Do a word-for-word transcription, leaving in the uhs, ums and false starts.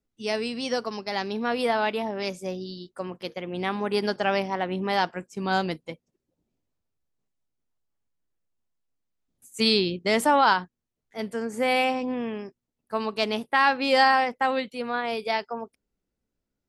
y ha vivido como que la misma vida varias veces y como que termina muriendo otra vez a la misma edad aproximadamente. Sí, de eso va. Entonces, mm, como que en esta vida, esta última, ella como